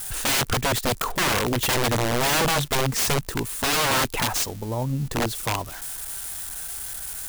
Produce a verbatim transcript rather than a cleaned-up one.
Fate produced a quarrel which ended in Ronaldo's being sent to a faraway castle belonging to his father.